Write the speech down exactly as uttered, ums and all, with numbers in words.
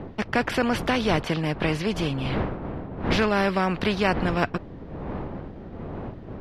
как самостоятельное произведение. Желаю вам приятного